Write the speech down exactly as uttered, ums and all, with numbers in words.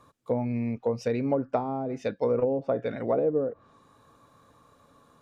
con, con ser inmortal y ser poderosa y tener whatever.